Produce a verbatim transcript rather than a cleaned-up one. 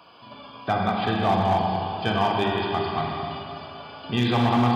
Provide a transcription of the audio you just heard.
در بخش داماد جناب اسمت خان میرزا محمد